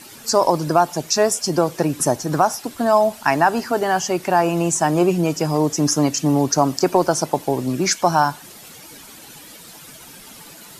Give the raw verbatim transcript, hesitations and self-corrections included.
Co od dvadsaťšesť do tridsaťdva stupňov. Aj na východe našej krajiny sa nevyhnete horúcim slnečným lúčom. Teplota sa popoludní vyšplhá